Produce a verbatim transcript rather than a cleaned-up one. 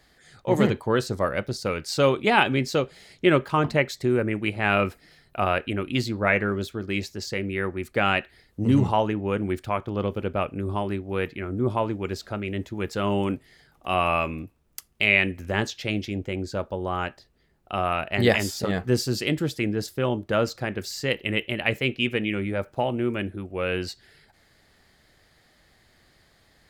over mm-hmm. the course of our episodes. So yeah, I mean, so, you know, context too. I mean, we have, uh, you know, Easy Rider was released the same year. We've got New mm-hmm. Hollywood, and we've talked a little bit about New Hollywood. You know, New Hollywood is coming into its own, um, and that's changing things up a lot. Uh, and, yes, and so yeah. this is interesting. This film does kind of sit in it. And I think even, you know, you have Paul Newman, who was